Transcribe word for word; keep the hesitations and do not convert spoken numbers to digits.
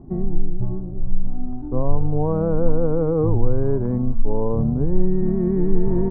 somewhere waiting for me.